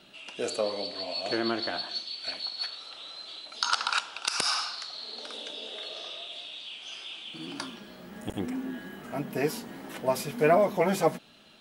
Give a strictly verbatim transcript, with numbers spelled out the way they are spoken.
Ya estaba comprobado. Queda marcada. Sí. Venga. Antes las esperaba con esa